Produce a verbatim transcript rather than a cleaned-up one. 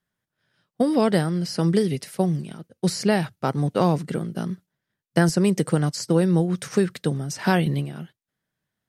Hon var den som blivit fångad och släpad mot avgrunden, den som inte kunnat stå emot sjukdomens härjningar.